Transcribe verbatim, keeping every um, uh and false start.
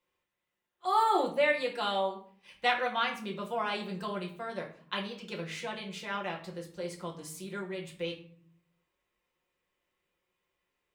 Oh, there you go. That reminds me, before I even go any further, I need to give a shut-in shout out to this place called the Cedar Ridge Bake